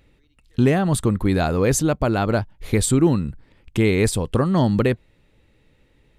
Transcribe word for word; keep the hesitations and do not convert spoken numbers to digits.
Leamos con cuidado, es la palabra Jesurún, que es otro nombre